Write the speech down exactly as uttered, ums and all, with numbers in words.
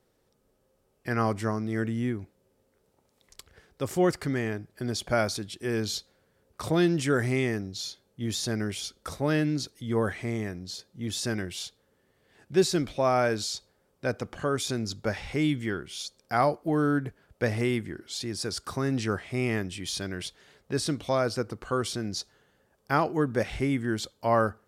and I'll draw near to you. The fourth command in this passage is, cleanse your hands, you sinners. Cleanse your hands, you sinners. This implies that the person's behaviors, outward behaviors, see, it says, cleanse your hands, you sinners. This implies that the person's outward behaviors are